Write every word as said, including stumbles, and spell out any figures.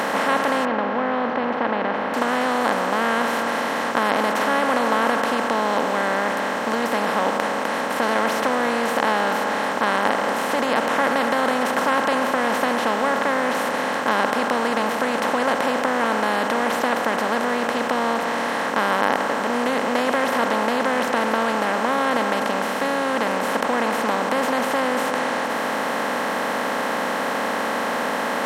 happening in the world, things that made us smile and laugh, uh, in a time when a lot of people were losing hope. So there were stories of uh, city apartment buildings clapping for essential workers, uh, people leaving free toilet paper on the doorstep for delivery people, uh, neighbors helping neighbors by mowing their lawn and making food and supporting small businesses.